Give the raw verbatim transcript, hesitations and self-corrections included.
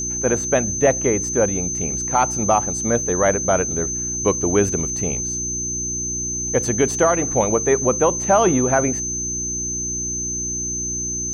that have spent decades studying teams. Katzenbach and Smith, they write about it in their book, The Wisdom of Teams. It's a good starting point. What, they, what they'll tell you, having